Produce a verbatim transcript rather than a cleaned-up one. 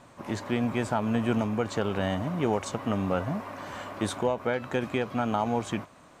screen के सामने जो नंबर चल रहे हैं ये व्हाट्सएप नंबर है, इसको आप ऐड करके अपना नाम और सिटी